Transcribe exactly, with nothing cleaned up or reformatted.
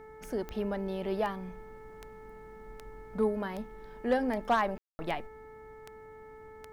สื่อพิมพ์วันนี้หรือยังรู้ไหมเรื่องนั้นกลายเป็นข่าวใหญ่